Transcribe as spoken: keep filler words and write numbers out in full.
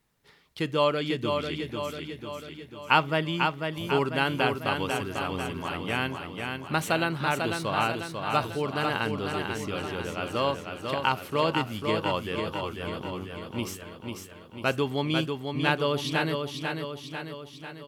که دارای دو ویژگی اولی خوردن در فواصل زمانی معین، مثلا هر دو ساعت و خوردن اندازه بسیار زیاد غذا که افراد دیگه قادر به خوردن آن نیست. و دومی نداشتن